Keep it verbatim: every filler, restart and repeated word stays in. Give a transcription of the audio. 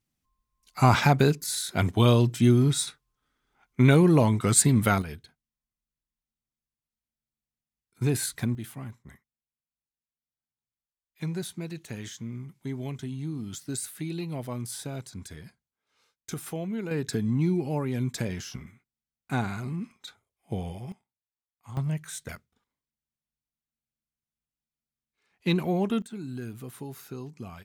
Our habits and worldviews no longer seem valid. This can be frightening. In this meditation, we want to use this feeling of uncertainty to formulate a new orientation and, or, our next step. In order to live a fulfilled life,